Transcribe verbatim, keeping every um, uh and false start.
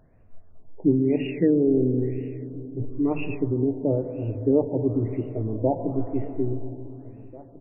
אם יש משהו שבאמת הדרך הבודהיסטית, המדע הבודהיסטי,